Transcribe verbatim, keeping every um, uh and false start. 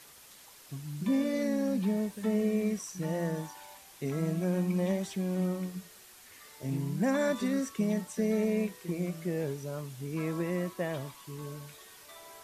Familiar faces in the next room, and I just can't take it 'cause I'm here without you.